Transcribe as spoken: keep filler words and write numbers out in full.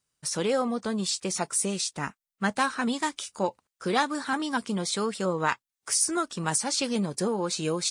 それを元にして作成した。また歯磨き粉、クラブ歯磨きの商標は、楠木正成の像を使用し、